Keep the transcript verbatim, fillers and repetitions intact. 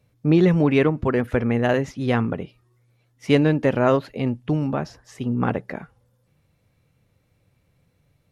Miles murieron por enfermedades y hambre, siendo enterrados en tumbas sin marca.